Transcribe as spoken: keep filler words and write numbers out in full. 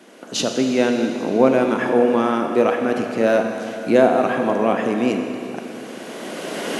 شقيا ولا محروما برحمتك يا أرحم الراحمين.